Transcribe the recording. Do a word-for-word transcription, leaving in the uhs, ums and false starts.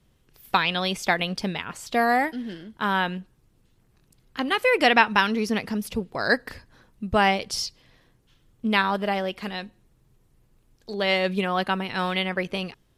finally starting to master. Mm-hmm. Um, I'm not very good about boundaries when it comes to work, but now that I like kind of live, you know, like on my own and everything,